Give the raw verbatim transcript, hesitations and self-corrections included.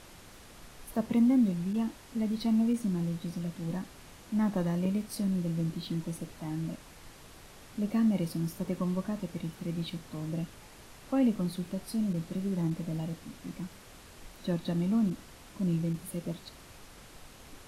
Sta prendendo il via la diciannovesima legislatura, nata dalle elezioni del venticinque settembre. Le Camere sono state convocate per il tredici ottobre, poi le consultazioni del Presidente della Repubblica, Giorgia Meloni con il ventisei per cento.